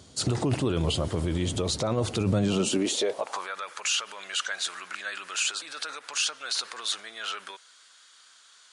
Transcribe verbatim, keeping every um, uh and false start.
do kultury, można powiedzieć, do Stanów, który będzie rzeczywiście odpowiadał potrzebom mieszkańców Lublina i Lubelszczyzny. I do tego potrzebne jest to porozumienie, żeby